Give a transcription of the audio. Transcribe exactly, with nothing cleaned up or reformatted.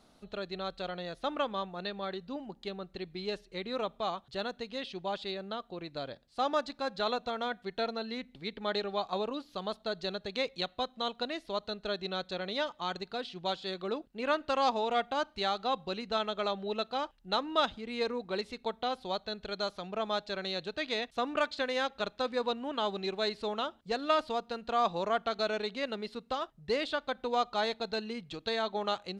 ಸ್ವಾತಂತ್ರ್ಯ ದಿನಾಚರಣೆಯ ಸಂಭ್ರಮ ಮನೆ ಮಾಡಿದ್ದು ಮುಖ್ಯಮಂತ್ರಿ ಬಿ ಎಸ್ ಯಡಿಯೂರಪ್ಪ ಜನತೆಗೆ ಶುಭಾಶಯನ್ನ ಕೋರಿದ್ದಾರೆ. ಸಾಮಾಜಿಕ ಜಾಲತಾಣ ಟ್ವಿಟರ್ನಲ್ಲಿ ಟ್ವೀಟ್ ಮಾಡಿರುವ ಅವರು ಸಮಸ್ತ ಜನತೆಗೆ ಎಪ್ಪತ್ನಾಲ್ಕನೇ ಸ್ವಾತಂತ್ರ್ಯ ದಿನಾಚರಣೆಯ ಹಾರ್ದಿಕ ಶುಭಾಶಯಗಳು. ನಿರಂತರ ಹೋರಾಟ, ತ್ಯಾಗ, ಬಲಿದಾನಗಳ ಮೂಲಕ ನಮ್ಮ ಹಿರಿಯರು ಗಳಿಸಿಕೊಟ್ಟ ಸ್ವಾತಂತ್ರ್ಯದ ಸಂಭ್ರಮಾಚರಣೆಯ ಜೊತೆಗೆ ಸಂರಕ್ಷಣೆಯ ಕರ್ತವ್ಯವನ್ನು ನಾವು ನಿರ್ವಹಿಸೋಣ. ಎಲ್ಲ ಸ್ವಾತಂತ್ರ್ಯ ಹೋರಾಟಗಾರರಿಗೆ ನಮಿಸುತ್ತಾ ದೇಶ ಕಟ್ಟುವ ಕಾಯಕದಲ್ಲಿ ಜೊತೆಯಾಗೋಣ ಎಂದು